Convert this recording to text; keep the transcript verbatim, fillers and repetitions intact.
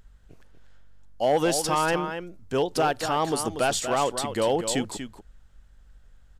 All this, All this time, time built dot com was the best, was the best route, route to go to... to